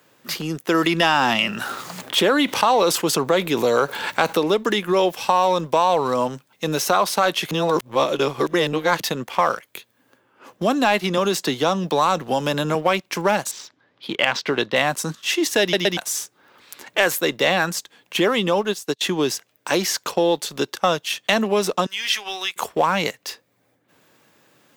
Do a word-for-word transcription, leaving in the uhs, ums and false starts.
nineteen thirty-nine. Jerry Paulus was a regular at the Liberty Grove Hall and Ballroom in the Southside Chicago Park. One night he noticed a young blonde woman in a white dress. He asked her to dance, and she said yes. As they danced, Jerry noticed that she was ice cold to the touch and was unusually quiet.